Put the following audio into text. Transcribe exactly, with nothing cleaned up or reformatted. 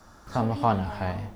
ทำละครกับใคร